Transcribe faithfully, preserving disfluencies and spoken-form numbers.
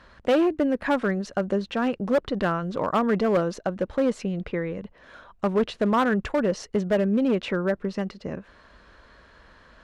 They had been the coverings of those giant glyptodons or armadillos of the Pliocene period, of which the modern tortoise is but a miniature representative.